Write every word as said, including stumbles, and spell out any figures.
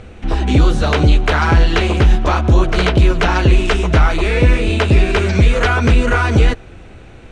Юза уникальный, попутники вдали, да, е-е-е, мира, мира нет.